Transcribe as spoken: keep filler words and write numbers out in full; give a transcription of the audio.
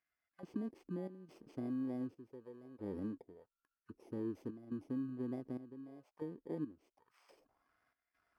As next morning's sun rises over Llangollen Clough, it shows the mansion will not have a master or mistress.